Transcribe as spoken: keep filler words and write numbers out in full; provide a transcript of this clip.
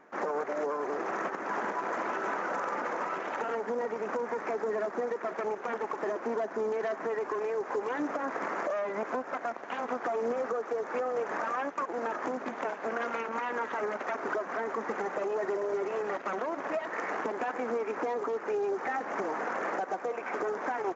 Una dirigente que Federación Departamental de Cooperativas Mineras sede Coneo Cumanta, dispuesta a práctica y negociación extrabanco, una crítica una manos a las prácticas franco Secretaría de Minería y Metalurgia, Sentatis Mediciancos y en Castro, Tata Félix González.